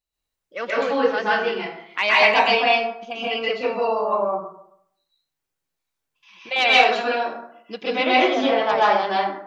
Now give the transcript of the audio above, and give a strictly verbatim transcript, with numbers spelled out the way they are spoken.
Eu fui, eu fui sozinha. sozinha. Aí, aí eu acabei sendo, tipo... Meu, tipo, no, no primeiro, primeiro dia, na verdade, né?